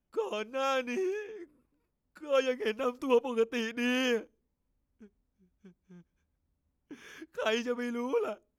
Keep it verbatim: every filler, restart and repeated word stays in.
ก่อนหน้านี้ก็ยังเห็นทำตัวปกติดีใครจะไม่รู้ล่ะ